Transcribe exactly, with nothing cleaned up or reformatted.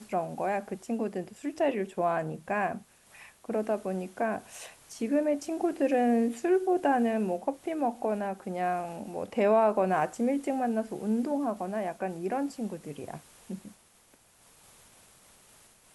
부담스러운 거야. 그 친구들도 술자리를 좋아하니까. 그러다 보니까 지금의 친구들은 술보다는 뭐 커피 먹거나 그냥 뭐 대화하거나 아침 일찍 만나서 운동하거나 약간 이런 친구들이야.